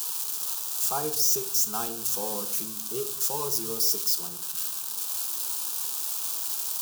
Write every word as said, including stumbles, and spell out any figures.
five six nine four three eight four zero six one.